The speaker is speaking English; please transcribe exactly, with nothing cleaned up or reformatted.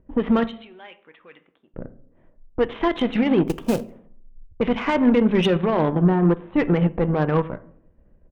As much as you like, retorted the keeper. But such is really the case. If it hadn't been for Gevrol, the man would certainly have been run over.